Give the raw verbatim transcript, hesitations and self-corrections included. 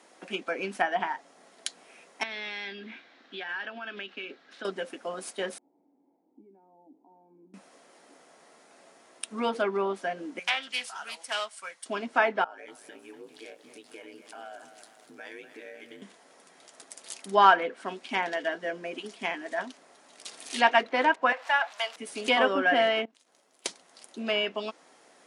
paper inside the hat. And yeah, I don't want to make it so difficult. It's just, you know, um, rules are rules, and they and this retail for twenty-five dollars. So you will get be getting a very good wallet from Canada. They're made in Canada. La cartera cuesta veinticinco dólares. Quiero que ustedes me pongan